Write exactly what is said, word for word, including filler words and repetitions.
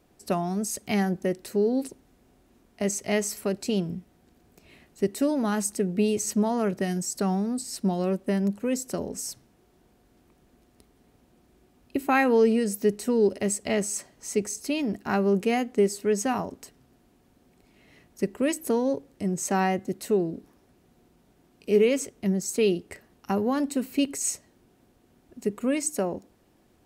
stones and the tool S S fourteen. The tool must be smaller than stones, smaller than crystals. If I will use the tool S S sixteen, I will get this result. The crystal inside the tool. It is a mistake. I want to fix the crystal